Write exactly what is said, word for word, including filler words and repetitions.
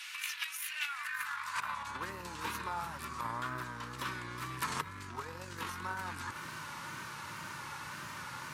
Where is my mind? Where is my mind?